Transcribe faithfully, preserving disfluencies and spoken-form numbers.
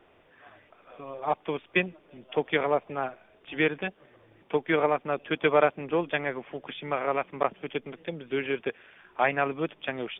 автобуспен Токио қаласына жіберді. Токио қаласына төте баратын жол жаңағы Фукушима қаласын басып өтетіндіктен біз ол жерде айналып өтіп жаңа